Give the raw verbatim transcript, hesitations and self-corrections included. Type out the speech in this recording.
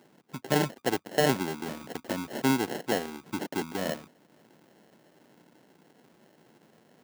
He turned to put a curvy again, but then threw the slave who stood there.